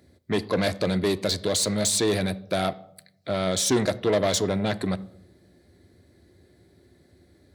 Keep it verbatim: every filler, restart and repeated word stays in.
Mikko Mehtonen viittasi tuossa myös siihen, että synkät tulevaisuuden näkymät